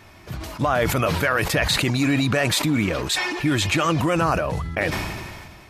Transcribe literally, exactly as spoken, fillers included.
Live from the Veritex Community Bank Studios, here's John Granato and